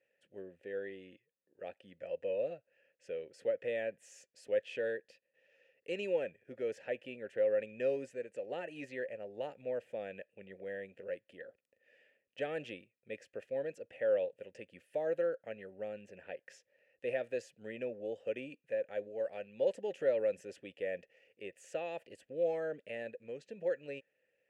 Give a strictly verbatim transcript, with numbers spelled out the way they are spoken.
were very Rocky Balboa. So sweatpants, sweatshirt. Anyone who goes hiking or trail running knows that it's a lot easier and a lot more fun when you're wearing the right gear. Janji makes performance apparel that'll take you farther on your runs and hikes. They have this merino wool hoodie that I wore on multiple trail runs this weekend. It's soft, it's warm, and most importantly,